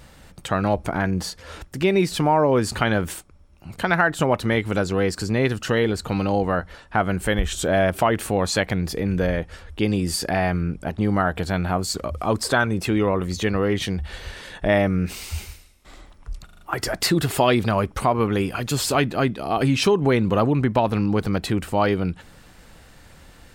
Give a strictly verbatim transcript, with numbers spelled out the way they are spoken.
turn up. And the Guineas tomorrow is kind of kind of hard to know what to make of it as a race, because Native Trail is coming over, having finished uh, five four second in the Guineas um, at Newmarket, and has outstanding two-year-old of his generation. Um, I'd, at two to five now, I'd probably, I just, I, I, he should win, but I wouldn't be bothering with him at two to five. And